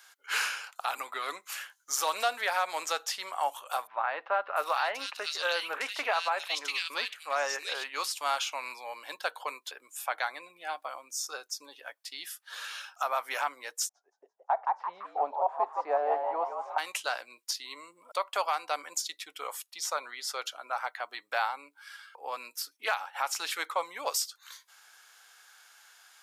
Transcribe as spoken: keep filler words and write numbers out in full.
Ahnung Göring, sondern wir haben unser Team auch erweitert. Also eigentlich äh, eine richtige Erweiterung ist es nicht, weil äh, Just war schon so im Hintergrund im vergangenen Jahr bei uns äh, ziemlich aktiv. Aber wir haben jetzt aktiv und offiziell Just Heindler im Team, Doktorand am Institute of Design Research an der H K B Bern. Und ja, herzlich willkommen Just.